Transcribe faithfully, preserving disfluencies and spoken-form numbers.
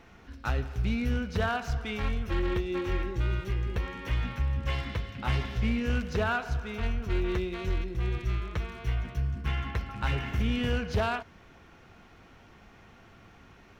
I feel your spirit. I feel your spirit. I feel your